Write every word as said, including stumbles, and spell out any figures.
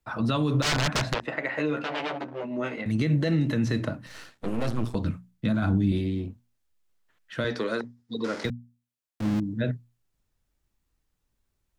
هزود بقى معاك عشان في حاجة حلوة كده جدا مه- يعني جدا انت نسيتها. بمناسبة الخضرة، يا لهوي، شوية رقاق خضرة كده بجد.